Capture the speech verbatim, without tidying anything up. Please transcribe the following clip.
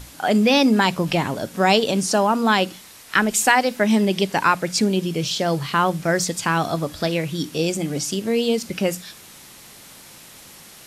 and then Michael Gallup, right? And so I'm like, I'm excited for him to get the opportunity to show how versatile of a player he is and receiver he is, because